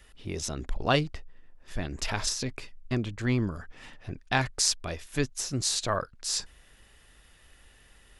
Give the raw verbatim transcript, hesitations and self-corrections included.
He is unpolite, fantastic, and a dreamer, and acts by fits and starts.